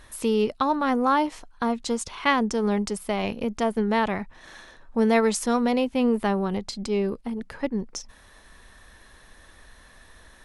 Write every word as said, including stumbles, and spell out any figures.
See, all my life, I've just had to learn to say it doesn't matter when there were so many things I wanted to do and couldn't.